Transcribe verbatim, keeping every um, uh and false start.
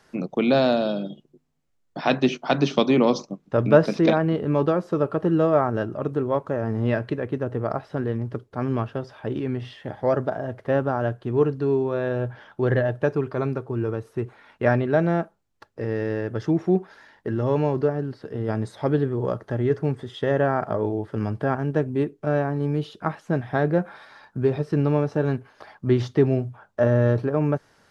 كلها محدش محدش فاضيله اصلا. طب انت بس الكلام. يعني الموضوع الصداقات اللي هو على الأرض الواقع، يعني هي أكيد أكيد هتبقى أحسن، لأن أنت بتتعامل مع شخص حقيقي، مش حوار بقى كتابة على الكيبورد و... والرياكتات والكلام ده كله. بس يعني اللي أنا آه، بشوفه، اللي هو موضوع الص- يعني الصحاب اللي بيبقوا أكتريتهم في الشارع أو في المنطقة عندك بيبقى يعني مش أحسن حاجة. بيحس إن هما مثلا بيشتموا، آه، تلاقيهم